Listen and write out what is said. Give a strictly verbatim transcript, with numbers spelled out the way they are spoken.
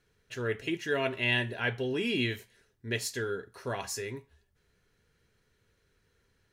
Droid Patreon, and I believe Mister Crossing.